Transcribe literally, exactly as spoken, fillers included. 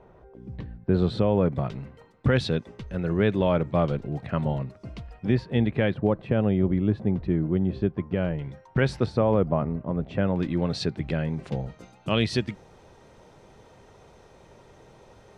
There's a solo button. Press it and the red light above it will come on. This indicates what channel you'll be listening to when you set the gain. Press the solo button on the channel that you want to set the gain for. Only set the